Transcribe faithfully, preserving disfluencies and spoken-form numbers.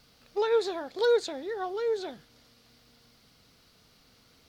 Loser, loser, you're a loser.